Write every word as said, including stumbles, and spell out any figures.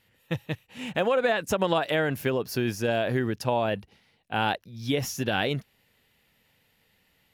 And what about someone like Erin Phillips, who's uh, who retired uh, yesterday?